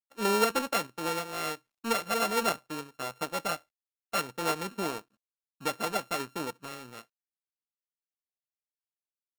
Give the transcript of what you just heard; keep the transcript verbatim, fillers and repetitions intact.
รู้ว่าต้องแต่งตัวยังไงเนี่ยถ้าเราไม่แบบตีนเขาเขาก็จะแต่งตัวไม่ถูกเดี๋ยวเขาแบบใส่สูทมาอย่างเงี้ย